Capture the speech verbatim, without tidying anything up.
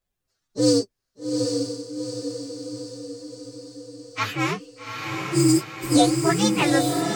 Y, y, ajá, y, y ahí ponen a los